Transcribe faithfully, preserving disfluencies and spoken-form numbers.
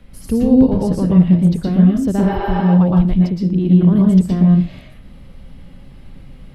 store, but also on her Instagram, so that I'm quite connected with Eden on Instagram.